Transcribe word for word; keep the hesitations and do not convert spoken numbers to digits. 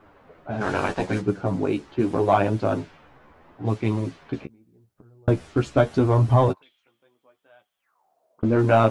I don't know, I think we've become way too reliant on looking to Canadians for like perspective on politics and things like that. And they're not